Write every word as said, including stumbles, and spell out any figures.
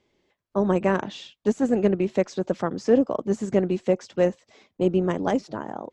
oh my gosh, this isn't going to be fixed with the pharmaceutical. This is going to be fixed with maybe my lifestyle